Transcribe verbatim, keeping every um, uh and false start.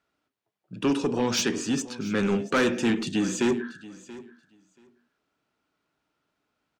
D'autres branches existent mais n'ont pas été utilisées.